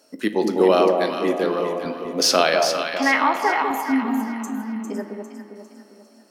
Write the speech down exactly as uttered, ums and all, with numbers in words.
people to go out and be their own Messiah. Can I also ask you, is it